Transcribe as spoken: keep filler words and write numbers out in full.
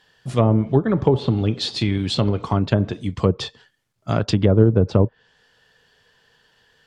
Um, we're going to post some links to some of the content that you put uh, together that's out